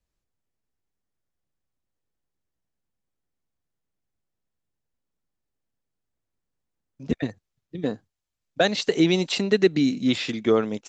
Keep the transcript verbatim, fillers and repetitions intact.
Değil mi? Değil mi? Ben işte evin içinde de bir yeşil görmek